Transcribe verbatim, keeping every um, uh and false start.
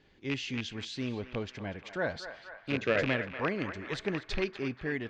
issues we're seeing with post-traumatic stress and right. traumatic brain injury. It's going to take a period of